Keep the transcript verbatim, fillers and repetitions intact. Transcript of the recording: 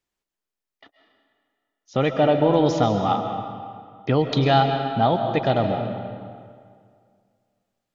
それから五郎さんは、病気が治ってからも、